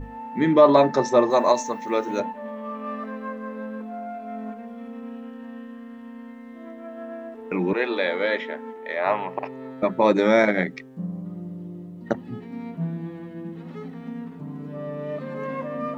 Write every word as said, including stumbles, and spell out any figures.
مين بقى اللي انقذ طرزان اصلا في الوقت ده؟ الغوريلا يا باشا. يا عم فوق دماغك.